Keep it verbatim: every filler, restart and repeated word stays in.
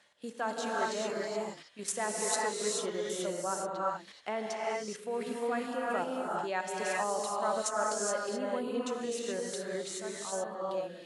He thought you were dead. You sat there so rigid and so white. And before he quite gave up, he asked us all to promise not to let anyone enter this room till your son Oliver came.